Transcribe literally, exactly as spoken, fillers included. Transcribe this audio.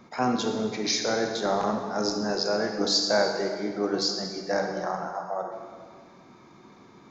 پنجمین کشور جهان از نظر گستردگی گرسنگی در میان اهالی